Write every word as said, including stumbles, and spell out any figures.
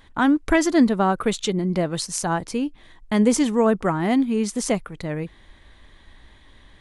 I'm president of our Christian Endeavour Society, and this is Roy Bryan. He's the secretary.